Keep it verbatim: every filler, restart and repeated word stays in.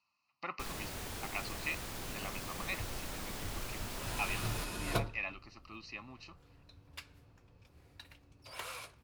Pero pues lo mismo, acá surge de la misma manera, simplemente porque había más necesidad, era lo que se producía mucho.